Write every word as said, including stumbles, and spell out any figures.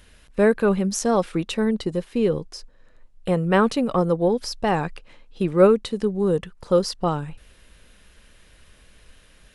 Ferko himself returned to the fields, and mounting on the wolf's back, he rode to the wood close by.